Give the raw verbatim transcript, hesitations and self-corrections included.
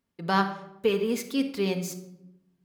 ꯄꯦꯔꯤꯁꯀꯤ train